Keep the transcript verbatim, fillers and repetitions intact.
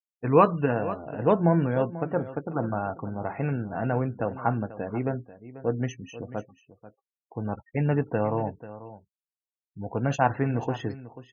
الواد الواد منه ياض، فاكر فاكر لما كنا رايحين انا وانت ومحمد تقريبا. الواد مش مش لو فاكر، كنا رايحين نادي الطيران، ما كناش عارفين نخش ازاي.